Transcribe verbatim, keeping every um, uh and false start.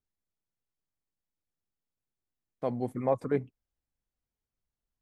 طب وفي المصري؟